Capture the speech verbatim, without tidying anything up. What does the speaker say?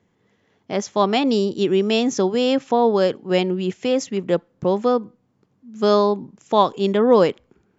as for many it remains a way forward when we faced with the proverbial fork in the road